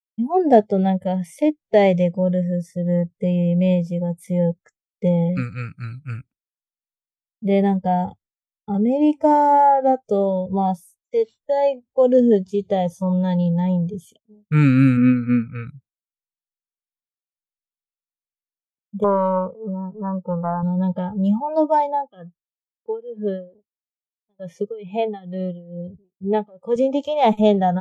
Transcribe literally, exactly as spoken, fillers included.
日本だとなんか接待でゴルフするっていうイメージが強くて、うんうんうんうん。で、なんか、アメリカだと、まあ、接待ゴルフ自体そんなにないんですよね。うんうんうんうんうん。で、な、なんていうんだろうな、なんか、日本の場合なんか、ゴルフ、なんかすごい変なルール、なんか個人的には変だな